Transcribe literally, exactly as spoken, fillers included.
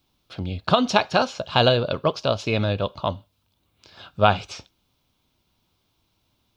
from you. Contact us at hello at rockstar c m o dot com. Right.